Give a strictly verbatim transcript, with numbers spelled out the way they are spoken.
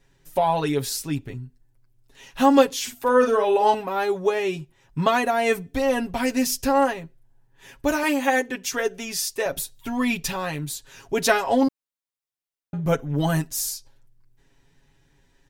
folly of sleeping. How much further along my way might I have been by this time? But I had to tread these steps three times, which I only but once.